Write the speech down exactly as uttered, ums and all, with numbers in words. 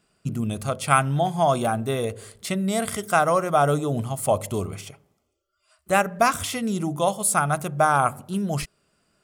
میدونه تا چند ماه آینده چه نرخی قراره برای اونها فاکتور بشه. در بخش نیروگاه و صنعت برق این مشکل